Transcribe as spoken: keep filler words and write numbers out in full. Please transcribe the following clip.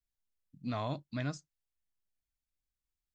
No, menos.